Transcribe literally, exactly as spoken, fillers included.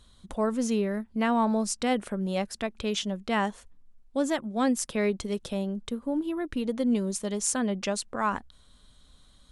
Poor vizier, now almost dead from the expectation of death, was at once carried to the king, to whom he repeated the news that his son had just brought.